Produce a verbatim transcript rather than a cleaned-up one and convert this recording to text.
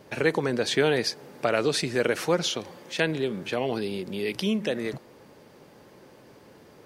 Recomendaciones para dosis de refuerzo, ya ni le llamamos ni, ni de quinta ni de...